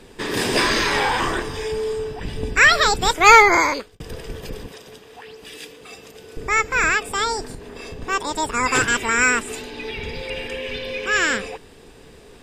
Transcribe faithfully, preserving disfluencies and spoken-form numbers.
I hate this room! For fuck's sake! But it is over at last.